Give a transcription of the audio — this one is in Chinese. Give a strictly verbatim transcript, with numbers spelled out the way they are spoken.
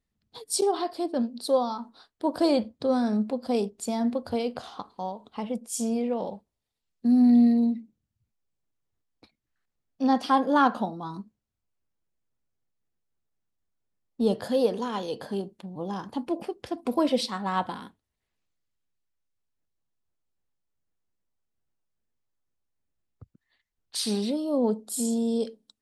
那鸡肉还可以怎么做啊？不可以炖，不可以煎，不可以烤，还是鸡肉？嗯，那它辣口吗？也可以辣，也可以不辣。它不会，它不会是沙拉吧？只有鸡。